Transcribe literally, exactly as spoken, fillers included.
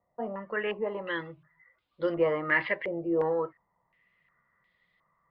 en un colegio alemán, donde además aprendió